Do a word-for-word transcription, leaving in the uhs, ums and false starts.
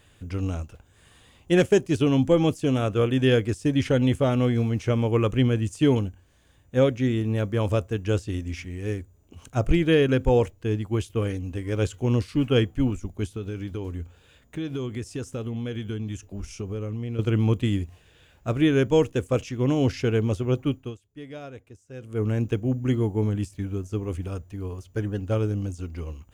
giornata. In effetti sono un po' emozionato all'idea che sedici anni fa noi cominciamo con la prima edizione e oggi ne abbiamo fatte già sedici, e aprire le porte di questo ente che era sconosciuto ai più su questo territorio credo che sia stato un merito indiscusso per almeno tre motivi: aprire le porte e farci conoscere, ma soprattutto spiegare a che serve un ente pubblico come l'Istituto Zooprofilattico Sperimentale del Mezzogiorno.